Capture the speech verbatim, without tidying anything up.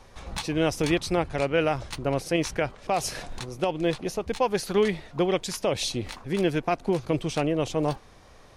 siedemnastowieczna karabela damasceńska, pas zdobny. Jest to typowy strój do uroczystości. W innym wypadku kontusza nie noszono.